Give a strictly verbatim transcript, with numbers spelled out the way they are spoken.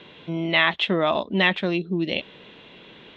natural naturally who they